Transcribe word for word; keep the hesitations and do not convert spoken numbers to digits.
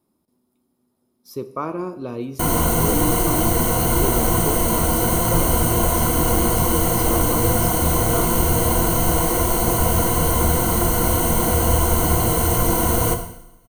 Separa la isla Oliphant de la costa central de las Islas Hawái.